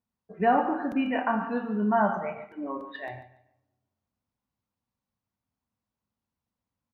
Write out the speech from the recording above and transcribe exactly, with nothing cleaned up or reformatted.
Op welke gebieden aanvullende maatregelen nodig zijn.